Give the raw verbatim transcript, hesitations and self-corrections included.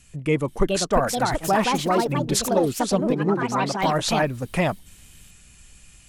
gave a quick gave start a quick as a flash of lightning disclosed something moving on the far side of the camp.